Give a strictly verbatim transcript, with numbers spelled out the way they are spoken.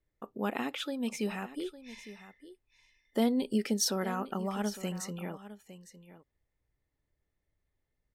what actually makes you happy, actually makes you happy, then you can sort then out a lot of things in your life.